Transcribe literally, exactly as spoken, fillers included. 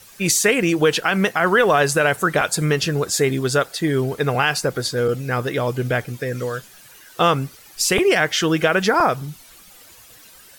Sadie, which I, I realized that I forgot to mention what Sadie was up to in the last episode, now that y'all have been back in Thandor. Um, Sadie actually got a job.